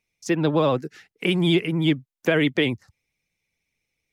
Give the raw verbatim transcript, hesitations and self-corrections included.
in the world, in you, in your very being.